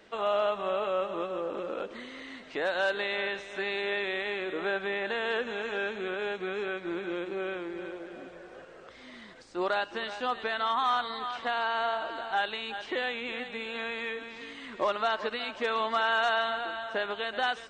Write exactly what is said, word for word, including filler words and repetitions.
كالسير ببینم صورتشو پنهان کرد علی کی دید اون وقتی که اومد طبق دست